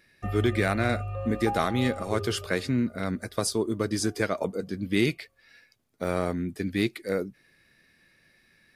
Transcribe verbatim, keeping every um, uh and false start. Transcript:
Ich würde gerne mit dir, Dami, heute sprechen, ähm, etwas so über diese Thera- den Weg, ähm, den Weg, äh,